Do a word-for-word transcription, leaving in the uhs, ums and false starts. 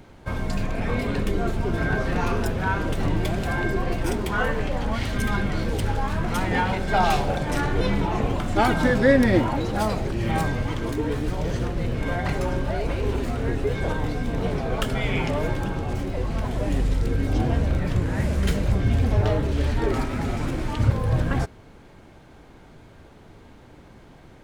Grazie bene. Ciao.